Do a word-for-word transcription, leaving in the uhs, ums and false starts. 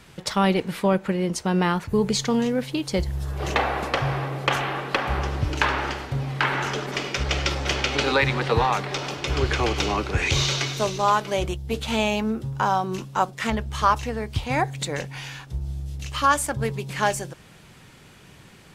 I tied it before I put it into my mouth will be strongly refuted. Who's the lady with the log? We call her the log lady. The log lady became um, a kind of popular character, possibly because of the